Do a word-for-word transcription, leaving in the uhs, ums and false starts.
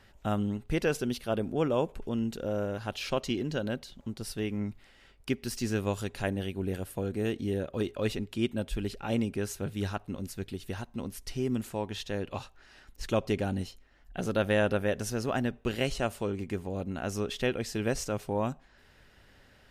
Ähm, Peter ist nämlich gerade im Urlaub und äh, hat Schotti Internet und deswegen gibt es diese Woche keine reguläre Folge. Ihr, eu, euch entgeht natürlich einiges, weil wir hatten uns wirklich, wir hatten uns Themen vorgestellt. Oh, das glaubt ihr gar nicht. Also da wäre, da wäre, das wäre so eine Brecherfolge geworden. Also stellt euch Silvester vor.